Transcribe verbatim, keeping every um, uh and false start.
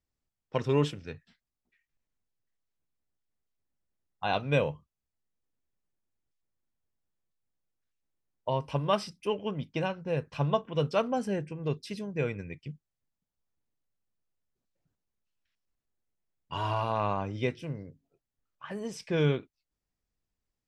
바로 들어오시면 돼. 아, 안 매워. 어, 단맛이 조금 있긴 한데 단맛보단 짠맛에 좀 더 치중되어 있는 느낌? 아, 이게 좀 한식 그